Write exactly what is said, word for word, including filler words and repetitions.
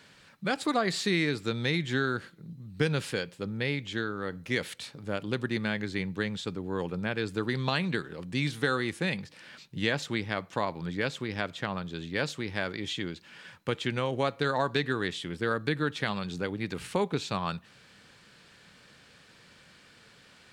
That's what I see as the major benefit, the major uh, gift that Liberty Magazine brings to the world, and that is the reminder of these very things. Yes, we have problems. Yes, we have challenges. Yes, we have issues. But you know what? There are bigger issues. There are bigger challenges that we need to focus on